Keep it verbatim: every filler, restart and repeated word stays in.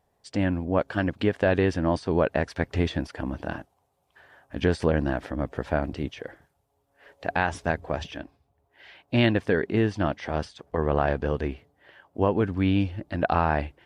understand what kind of gift that is and also what expectations come with that. I just learned that from a profound teacher. To ask that question. And if there is not trust or reliability, what would we and I